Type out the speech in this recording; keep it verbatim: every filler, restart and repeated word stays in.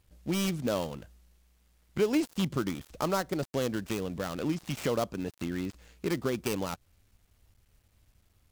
We've known. But at least he produced. I'm not going to slander Jaylen Brown. At least he showed up in this series. He had a great game last